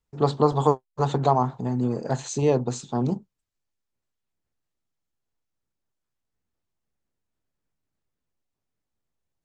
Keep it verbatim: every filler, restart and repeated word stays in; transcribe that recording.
بلس بلس باخدها في الجامعة يعني أساسيات بس، فاهمني؟